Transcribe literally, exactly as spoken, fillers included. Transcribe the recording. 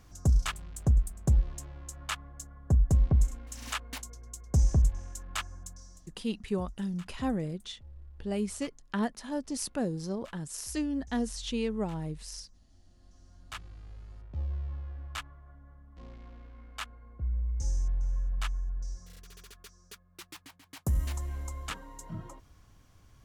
To keep your own carriage, place it at her disposal as soon as she arrives.